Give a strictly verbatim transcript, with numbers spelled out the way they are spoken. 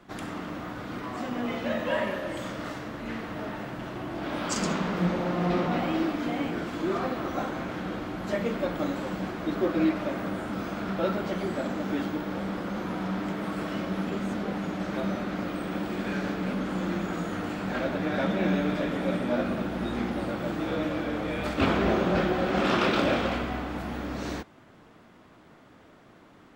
check in कर पहले तो इसको डिलीट कर पहले तो चेक इन कर अपना फेसबुक मेरा तो काफी है वो चेक कर दोबारा